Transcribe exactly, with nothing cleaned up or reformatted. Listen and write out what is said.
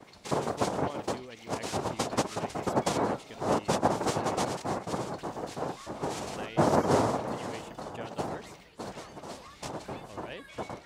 what you want to do and you execute it, like, it's going to be a nice continuation from John Numbers. Alright.